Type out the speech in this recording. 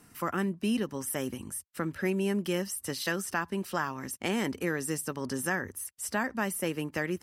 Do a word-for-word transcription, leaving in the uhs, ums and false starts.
for unbeatable savings. From premium gifts to show-stopping flowers and irresistible desserts, start by saving thirty